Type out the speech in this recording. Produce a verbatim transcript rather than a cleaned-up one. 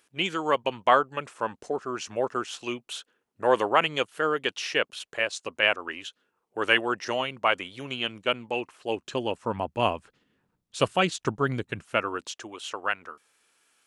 Neither a bombardment from Porter's mortar sloops nor the running of Farragut's ships past the batteries, where they were joined by the Union gunboat flotilla from above, sufficed to bring the Confederates to a surrender.